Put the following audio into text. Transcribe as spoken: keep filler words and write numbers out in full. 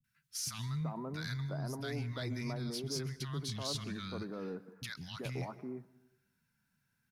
summon, summon the animals, the animals that he might need at a specific time, so you just sort of go, get lucky. Get lucky.